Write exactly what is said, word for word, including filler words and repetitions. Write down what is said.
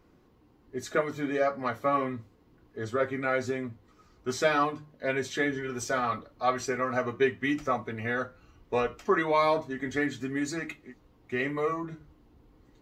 It's coming through the app on my phone, is recognizing the sound, and it's changing to the sound. Obviously I don't have a big beat thump in here, but pretty wild. You can change the music, game mode,